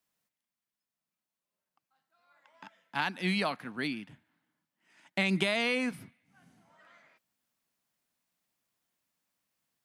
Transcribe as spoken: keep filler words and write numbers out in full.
I knew y'all could read. And gave